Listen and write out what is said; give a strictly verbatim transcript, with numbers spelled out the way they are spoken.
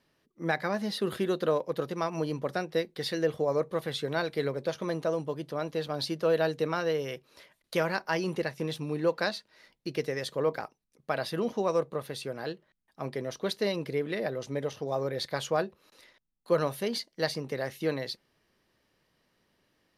Me acaba de surgir otro, otro tema muy importante, que es el del jugador profesional, que lo que tú has comentado un poquito antes, Vansito, era el tema de que ahora hay interacciones muy locas y que te descoloca. Para ser un jugador profesional, aunque nos cueste increíble a los meros jugadores casual, ¿conocéis las interacciones